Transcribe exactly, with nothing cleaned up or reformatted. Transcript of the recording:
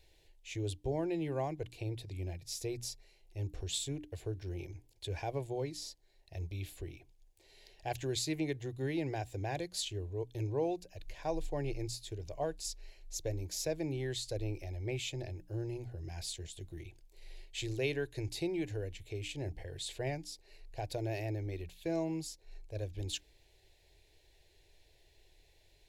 She was born in Iran but came to the United States in pursuit of her dream, to have a voice and be free. After receiving a degree in mathematics, she enrolled at California Institute of the Arts, spending seven years studying animation and earning her master's degree. She later continued her education in Paris, France, Katana animated films that have been